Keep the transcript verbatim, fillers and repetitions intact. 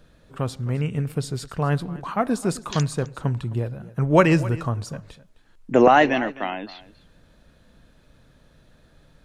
across many Infosys clients. How does this concept come together? And what is the concept? The Live Enterprise